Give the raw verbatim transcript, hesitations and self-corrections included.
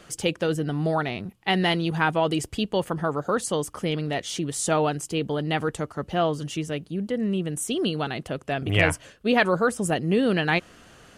take those in the morning. And then you have all these people from her rehearsals claiming that she was so unstable and never took her pills. And she's like, you didn't even see me when I took them because yeah. we had rehearsals at noon and I